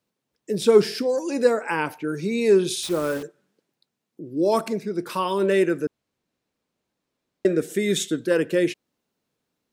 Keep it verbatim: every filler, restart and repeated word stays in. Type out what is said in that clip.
And so shortly thereafter, he is uh, walking through the colonnade of the, in the Feast of Dedication.